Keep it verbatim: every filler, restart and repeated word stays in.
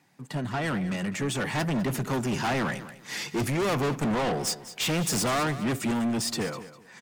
ten hiring managers are having difficulty hiring. If you have open roles, chances are you're feeling this too.